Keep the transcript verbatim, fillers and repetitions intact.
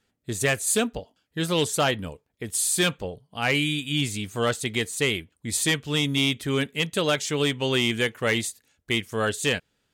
is that simple. Here's a little side note. It's simple, that is easy, for us to get saved. We simply need to intellectually believe that Christ paid for our sin.